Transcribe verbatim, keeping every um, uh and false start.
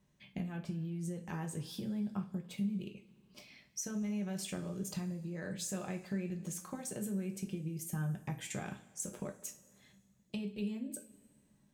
and how to use it as a healing opportunity. So many of us struggle this time of year, so I created this course as a way to give you some extra support. It begins